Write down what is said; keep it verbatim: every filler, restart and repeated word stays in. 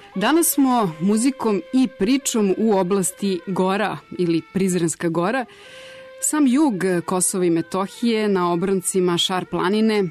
Danas smo muzikom i pričom u oblasti Gora ili Prizrenska Gora. Sam jug Kosova i Metohije na obroncima Šar planine